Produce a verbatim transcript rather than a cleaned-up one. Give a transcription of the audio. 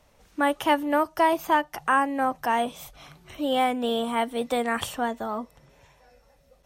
Mae cefnogaeth ac annogaeth rhieni hefyd yn allweddol.